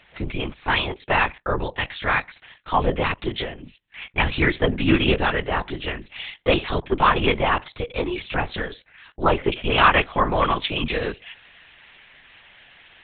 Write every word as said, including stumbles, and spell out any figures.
contain science-backed herbal extracts called adaptogens. Now here's the beauty about adaptogens. They help the body adapt to any stressors, like the chaotic hormonal changes